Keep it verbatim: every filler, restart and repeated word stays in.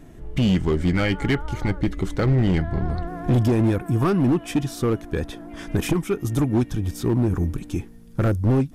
Пива, вина и крепких напитков там не было. Легионер Иван минут через сорок пять. Начнем же с другой традиционной рубрики. Родной